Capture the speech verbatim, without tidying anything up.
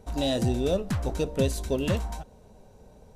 আপনি as usual ওকে press করলে